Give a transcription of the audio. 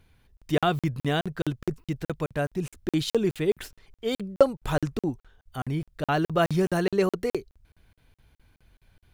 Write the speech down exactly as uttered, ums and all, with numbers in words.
त्या विज्ञान कल्पित चित्रपटातील स्पेशल इफेक्ट्स एकदम फालतू आणि कालबाह्य झालेले होते.